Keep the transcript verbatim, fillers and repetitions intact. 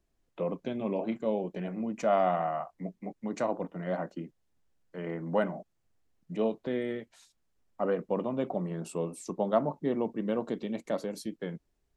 sector tecnológico tienes mucha, mu- mu- muchas oportunidades aquí. Eh, bueno, yo te... A ver, ¿por dónde comienzo? Supongamos que lo primero que tienes que hacer si te